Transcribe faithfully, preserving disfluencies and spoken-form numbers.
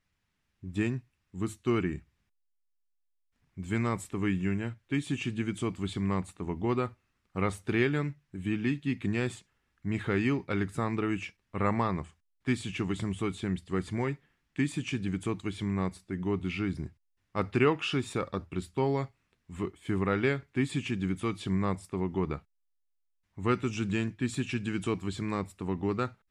День в истории. двенадцатого июня тысяча девятьсот восемнадцатого года расстрелян великий князь Михаил Александрович Романов, тысяча восемьсот семьдесят восьмой — тысяча девятьсот восемнадцатый годы жизни, отрекшийся от престола в феврале тысяча девятьсот семнадцатого года. В этот же день тысяча девятьсот восемнадцатого года